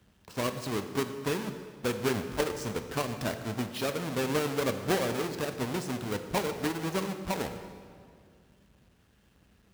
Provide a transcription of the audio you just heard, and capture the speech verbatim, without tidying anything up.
Clubs are a good thing. They bring poets into contact with each other, and they learn what a bore it is to have to listen to a poet reading his own poem.